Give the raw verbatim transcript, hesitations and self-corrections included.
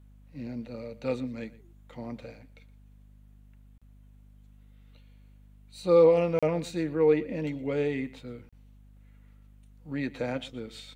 and uh, doesn't make contact. So I don't know, I don't see really any way to reattach this